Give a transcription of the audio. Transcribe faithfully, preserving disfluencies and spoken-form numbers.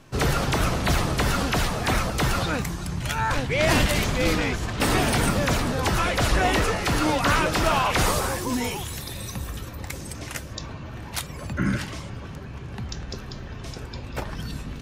Wehr dich wenig! Du Arschloch!